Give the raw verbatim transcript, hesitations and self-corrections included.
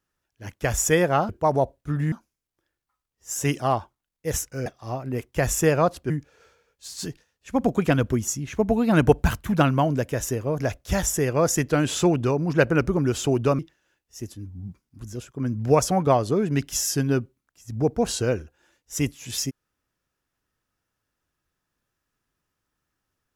La Casera, tu peux pas avoir plus. C A S E A. Le Casera, tu peux. Je ne sais pas pourquoi il n'y en a pas ici. Je ne sais pas pourquoi il n'y en a pas partout dans le monde, la Casera. La Casera, c'est un soda. Moi, je l'appelle un peu comme le soda. C'est une, vous dire, c'est comme une boisson gazeuse, mais qui se ne qui se boit pas seule. C'est, c'est